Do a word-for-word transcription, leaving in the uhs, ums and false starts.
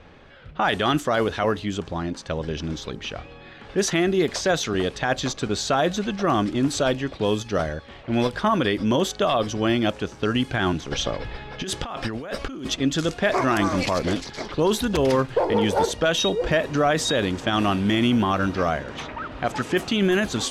Hi, Don Fry with Howard Hughes Appliance Television and Sleep Shop. This handy accessory attaches to the sides of the drum inside your clothes dryer and will accommodate most dogs weighing up to thirty pounds or so. Just pop your wet pooch into the pet drying compartment, close the door, and use the special pet dry setting found on many modern dryers. After fifteen minutes of